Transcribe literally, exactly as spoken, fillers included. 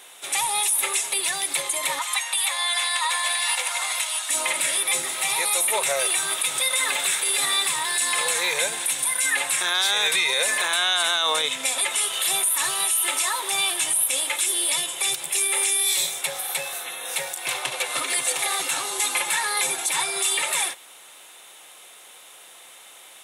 ये तो वो है, वही है, चेरी है। हाँ वही।